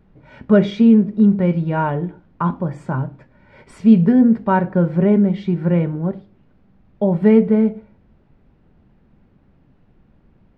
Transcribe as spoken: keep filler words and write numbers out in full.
pășind imperial, apăsat, sfidând parcă vreme și vremuri, o vede